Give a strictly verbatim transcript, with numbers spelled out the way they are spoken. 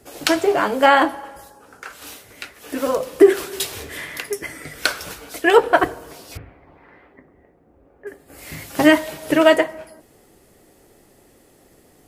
산책 안 가. 들어, 들어, 들어와. 가자, 들어가자.